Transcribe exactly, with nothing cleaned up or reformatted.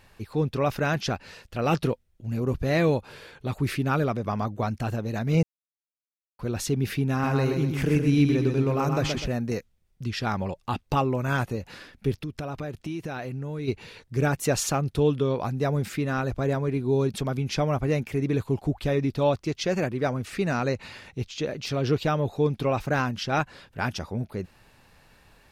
e contro la Francia, tra l'altro un europeo la cui finale l'avevamo agguantata veramente, quella semifinale ah, incredibile dove l'Olanda ci prende, diciamolo, a pallonate per tutta la partita e noi grazie a Santoldo andiamo in finale, pariamo i rigori, insomma vinciamo una partita incredibile col cucchiaio di Totti eccetera, arriviamo in finale e ce, ce la giochiamo contro la Francia Francia comunque